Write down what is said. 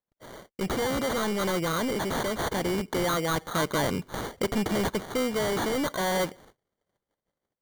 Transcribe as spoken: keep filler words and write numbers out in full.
Interior Design one oh one is a self-study D I Y program. It contains the full version of